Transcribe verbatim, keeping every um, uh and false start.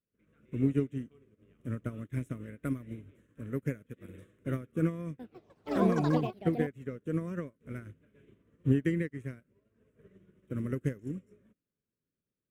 ဘမှုချုပ်ထိကျွန်တော်တာဝန်ထမ်းဆောင်ရတဲ့တတ်မှတ်မှုကျွန်တော်လုပ်ခဲ့တာဖြစ်ပါတယ်အဲ့တော့ကျွန်တော်တတ်မှတ်မှုလုပ်တဲ့အထိတော့ကျွန်တော်ကတော့ဟလာမြေသိမ်းတဲ့ကိစ္စကျွန်တော်မလုပ်ခဲ့ဘူး